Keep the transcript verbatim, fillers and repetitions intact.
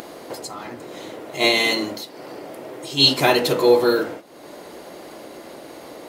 at the time, and he kind of took over